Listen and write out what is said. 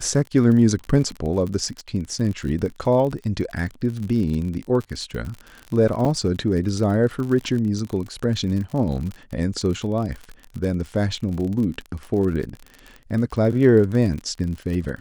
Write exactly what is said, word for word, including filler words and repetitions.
secular music principle of the sixteenth century that called into active being the orchestra led also to a desire for richer musical expression in home and social life than the fashionable lute afforded, and the clavier advanced in favor.